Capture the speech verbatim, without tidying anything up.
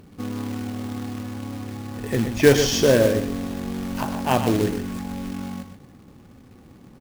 and just say, I, I believe.